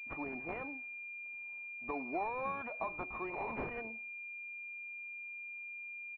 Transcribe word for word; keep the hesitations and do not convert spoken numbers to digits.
between him, the word of the creation,